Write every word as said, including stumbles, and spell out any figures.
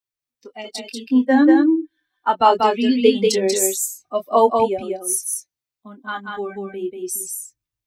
to educate them about the real dangers of opioids on unborn babies.